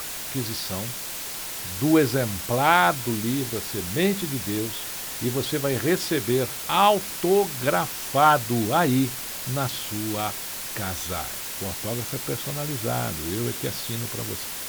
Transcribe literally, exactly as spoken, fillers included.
aquisição do exemplar do livro A Semente de Deus e você vai receber autografado aí na sua casa. O autógrafo é personalizado, eu é que assino para você.